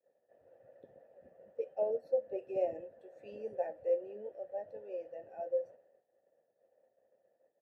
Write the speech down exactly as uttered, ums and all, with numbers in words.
They also began to feel that they knew a better way than others.